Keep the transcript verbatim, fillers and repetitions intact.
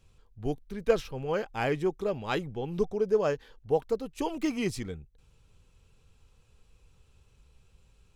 বক্তৃতার সময় আয়োজকরা মাইক বন্ধ করে দেওয়ায় বক্তা তো চমকে গিয়েছিলেন!